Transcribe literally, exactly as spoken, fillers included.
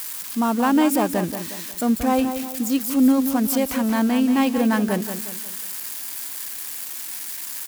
माब्ला नायजागोन? ओमफ्राय जिखुनु खनसे थांनानै नायग्रोनांगोन।